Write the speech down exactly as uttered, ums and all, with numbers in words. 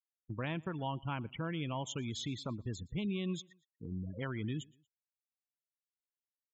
Branford, longtime attorney, and also you see some of his opinions in area news.